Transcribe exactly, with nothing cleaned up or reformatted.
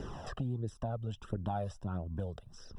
scheme established for diastyle buildings.